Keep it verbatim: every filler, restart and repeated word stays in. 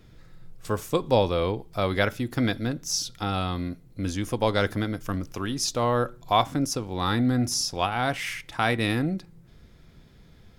For football, though, uh, we got a few commitments. Um, Mizzou football got a commitment from a three-star offensive lineman slash tight end.